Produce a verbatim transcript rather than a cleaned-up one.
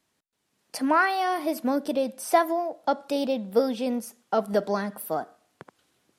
Tamiya has marketed several updated versions of the Blackfoot.